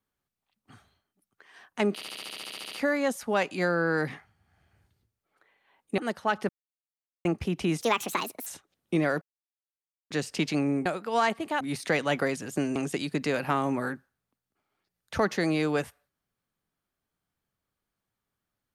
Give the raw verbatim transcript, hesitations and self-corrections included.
I'm curious what your in the collective P Ts do exercises, you know, or just teaching. Well, I think you straight leg raises and things that you could do at home, or torturing you with